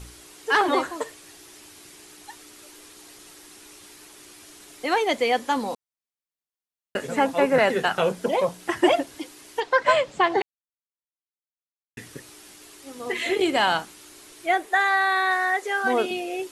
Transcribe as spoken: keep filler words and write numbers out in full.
あ、もう。え、まいなちゃんやったもん。さんかいぐらいやった。え？さんかい。でも無理だ。やったー、勝利。